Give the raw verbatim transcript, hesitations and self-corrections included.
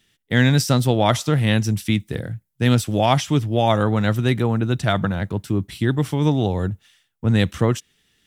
Aaron and his sons will wash their hands and feet there. They must wash with water whenever they go into the tabernacle to appear before the Lord when they approach